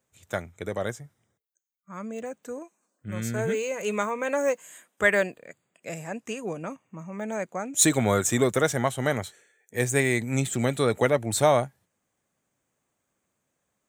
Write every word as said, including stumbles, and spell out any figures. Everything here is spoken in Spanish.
Pakistán, ¿qué te parece? Ah, mira tú, no uh-huh. sabía. Y más o menos de... Pero es antiguo, ¿no? Más o menos de cuándo. Sí, como del siglo trece más o menos. Es de un instrumento de cuerda pulsada.